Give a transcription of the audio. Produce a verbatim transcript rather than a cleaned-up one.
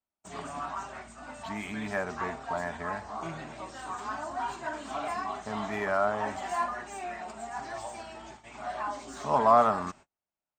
G E had a big plant here. Mm-hmm. M D I. Oh, a lot of them.